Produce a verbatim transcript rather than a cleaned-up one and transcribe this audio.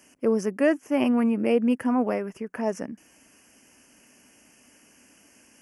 It was a good thing when you made me come away with your cousin.